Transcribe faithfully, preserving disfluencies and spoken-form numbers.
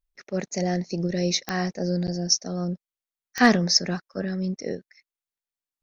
porcelánfigura is állt azon az asztalon, háromszor akkora, mint ők.